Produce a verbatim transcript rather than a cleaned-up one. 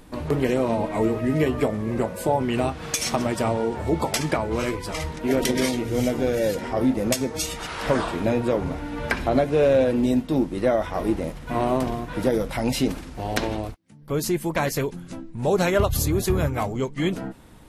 嘅呢個牛肉丸嘅用肉方面啦，係咪就好講究嘅咧？其實一個就是你說那個好一點，那個透水那個肉嘛，它那個粘度比較好一點，哦、啊，比較有彈性。哦，據師傅介紹，唔好睇一粒少少嘅牛肉丸，